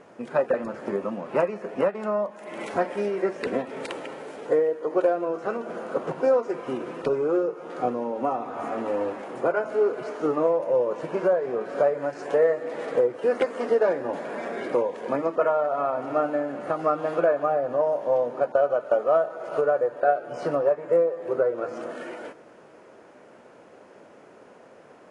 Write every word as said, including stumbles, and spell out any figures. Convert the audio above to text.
書いてありますけれども、槍、槍の先ですね。えー、とこれあの黒曜石というあの、まあ、あのガラス質の石材を使いまして、えー、旧石器時代の人、まあ、今からにまんねんさんまんねんぐらい前の方々が作られた石の槍でございます。